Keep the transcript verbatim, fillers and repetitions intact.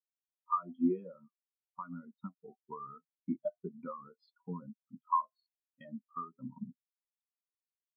Hygeia, primary temple for the Epidaurus, Corinth, and Kos, and Pergamum.